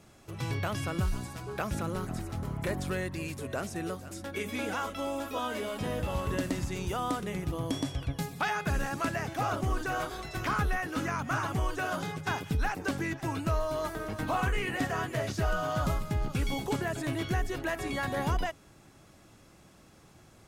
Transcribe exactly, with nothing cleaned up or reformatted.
Dance a lot, dance a lot. Get ready to dance a lot. If it happen for your neighbor, then it's in your neighbor. Oya bere mole ko mujo, hallelujah ma mujo. Let the people know, hurry they down the show. If you good blessing, plenty, plenty, and they have it.